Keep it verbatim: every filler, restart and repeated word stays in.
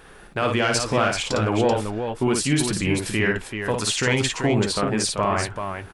Now the ice clashed, and the wolf, who was used to being feared, felt a strange coolness on his spine.